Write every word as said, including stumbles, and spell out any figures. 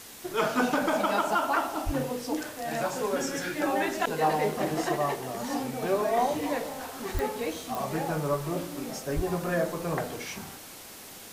Já zaplatit, nebo co? Zaslové se zeptal, že dávám odpisovat na Silvio, aby ten rok byl stejně dobrý jako ten letošní.